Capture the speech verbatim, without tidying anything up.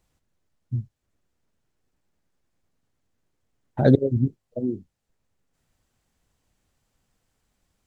حاجة جميلة أوي.